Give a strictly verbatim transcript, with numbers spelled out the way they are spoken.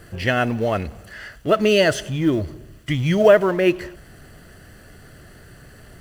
John one. Let me ask you, do you ever make